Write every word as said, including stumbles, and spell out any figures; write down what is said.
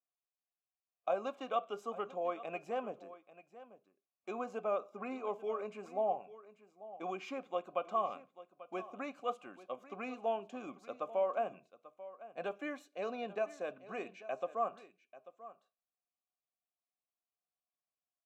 I lifted up the silver toy and examined it. It was about three or four inches long. It was shaped like a baton, with three clusters of three long tubes at the far end, and a fierce alien death's head bridge at the front.